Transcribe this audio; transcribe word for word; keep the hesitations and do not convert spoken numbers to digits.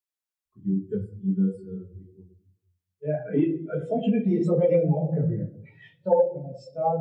Could you just give us a brief? Yeah, it, unfortunately, it's already a long career. So when I started.